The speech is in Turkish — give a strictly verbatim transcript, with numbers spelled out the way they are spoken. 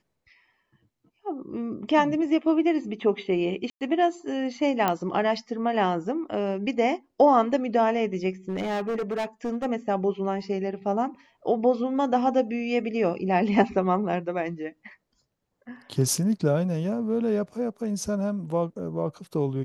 Ya, ım, kendimiz yapabiliriz birçok şeyi. İşte biraz e, şey lazım, araştırma lazım. E, Bir de o anda müdahale edeceksin. Eğer böyle bıraktığında mesela bozulan şeyleri falan, o bozulma daha da büyüyebiliyor ilerleyen zamanlarda bence. Kesinlikle aynen ya, böyle yapa yapa insan hem va- vakıf da oluyor